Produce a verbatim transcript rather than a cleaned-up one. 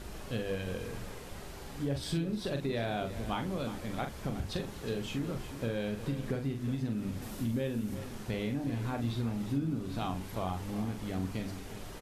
Øh, jeg synes, at det er på mange måder en ret kompetent øh, shooter. Øh, det de gør, det er ligesom imellem banerne, har de sådan nogle vidneudsagn fra nogle af de amerikanske